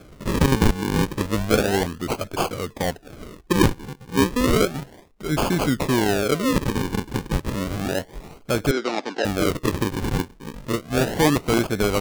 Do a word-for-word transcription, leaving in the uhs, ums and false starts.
the name of this episode called Season two. I did it on the more fun Thursday